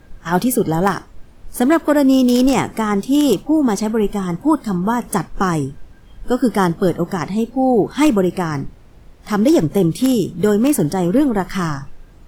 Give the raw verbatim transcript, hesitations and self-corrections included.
เอาที่สุดแล้วล่ะสำหรับกรณีนี้เนี่ยการที่ผู้มาใช้บริการพูดคำว่าจัดไปก็คือการเปิดโอกาสให้ผู้ให้บริการทำได้อย่างเต็มที่โดยไม่สนใจเรื่องราคา